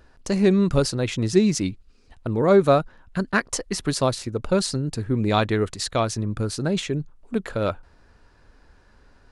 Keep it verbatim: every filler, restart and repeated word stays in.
To him, impersonation is easy, and moreover, an actor is precisely the person to whom the idea of disguise and impersonation would occur.